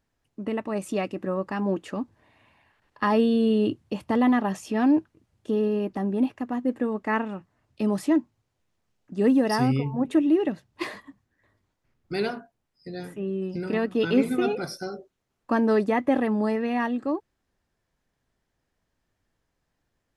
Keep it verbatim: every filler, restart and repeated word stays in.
de la poesía que provoca mucho, hay, está la narración que también es capaz de provocar emoción. Yo he llorado con Sí, muchos libros. mira, mira, Sí, creo no, que a mí no me ha ese, pasado. cuando ya te remueve algo,